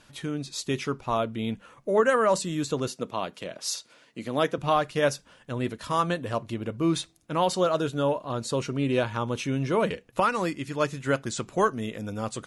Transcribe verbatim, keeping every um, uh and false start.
iTunes, Stitcher, Podbean, or whatever else you use to listen to podcasts. You can like the podcast and leave a comment to help give it a boost, and also let others know on social media how much you enjoy it. Finally, if you'd like to directly support me and the Not So